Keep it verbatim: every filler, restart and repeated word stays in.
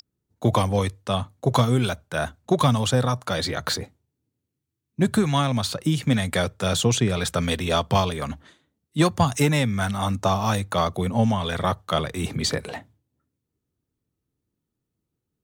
Kuka voittaa, kuka yllättää, kuka nousee ratkaisijaksi. Nykymaailmassa ihminen käyttää sosiaalista mediaa paljon, jopa enemmän antaa aikaa kuin omalle rakkaille ihmiselle.